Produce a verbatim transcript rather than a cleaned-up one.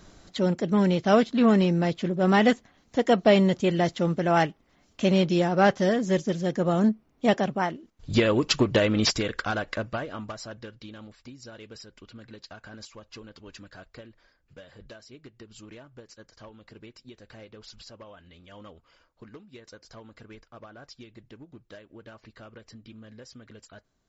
ቸውን ቅድመ ሁኔታዎች ሊሆኑ የማይችሉ በማለት ተቀባይነት የላቸውም ብለዋል። ኬኔዲ አባተ ዝርዝር ዘገባውን ያቀርባል። የውጭ ጉዳይ ሚኒስቴር ቃል አቀባይ አምባሳደር ዲና ሙፍቲ ዛሬ በሰጡት መግለጫ ካነሷቸው ነጥቦች መካከል በህዳሴ ግድብ ዙሪያ በጸጥታው ምክር ቤት የተካሄደው ስብሰባ ዋነኛው ነው። ሁሉም የጸጥታው ምክር ቤት አባላት የግድቡ ጉዳይ ወደ አፍሪካ ህብረት እንዲመለስ መግለጻቸው